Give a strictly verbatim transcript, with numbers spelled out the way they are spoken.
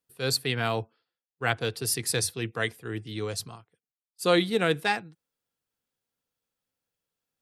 the first female rapper to successfully break through the U S market. So, you know, that